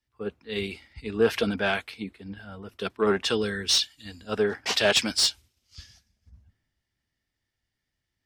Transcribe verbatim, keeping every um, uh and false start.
put a, a lift on the back. You can uh, lift up rototillers and other attachments.